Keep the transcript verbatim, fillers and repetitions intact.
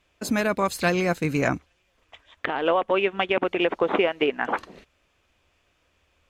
Μέρα από Αυστραλία, Φίβια. Καλό απόγευμα και από τη Λευκοσία, Αντίνα.